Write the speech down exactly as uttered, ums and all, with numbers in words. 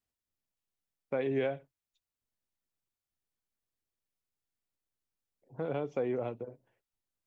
सही है। सही बात है।